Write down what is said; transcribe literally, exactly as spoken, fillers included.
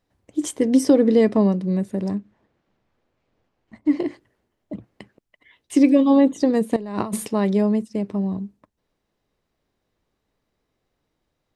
Hiç de bir soru bile yapamadım mesela. Trigonometri mesela asla. Geometri yapamam.